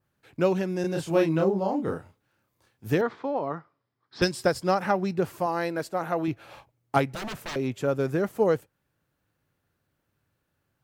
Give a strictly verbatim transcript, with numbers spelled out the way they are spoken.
know him in this way no longer. Therefore, since that's not how we define, that's not how we identify each other, therefore, if